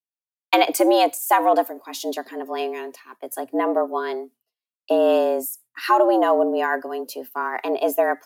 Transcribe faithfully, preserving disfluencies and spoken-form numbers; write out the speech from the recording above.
And it, to me, it's several different questions you're kind of laying on top. It's like, number one is, how do we know when we are going too far? And is there a